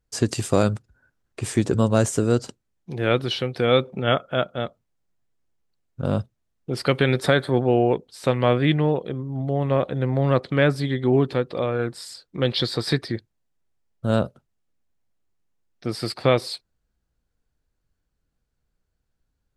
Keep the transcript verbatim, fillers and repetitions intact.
City vor allem gefühlt immer Meister wird. Ja, das stimmt, ja. Ja, ja, ja. Ja, Es gab ja eine Zeit, wo, wo San Marino im Monat, in einem Monat mehr Siege geholt hat als Manchester City. ja, Das ist krass.